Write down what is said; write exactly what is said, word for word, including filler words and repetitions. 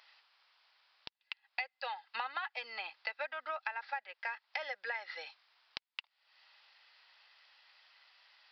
Etɔ̃, mama ene, teƒeɖoɖo alafa ɖeka, ele bla eve.